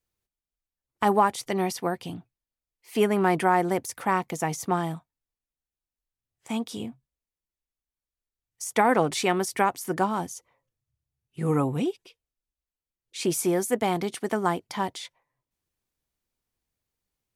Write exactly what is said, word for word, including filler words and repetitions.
I watch the nurse working, feeling my dry lips crack as I smile. Thank you. Startled, she almost drops the gauze. You're awake? She seals the bandage with a light touch.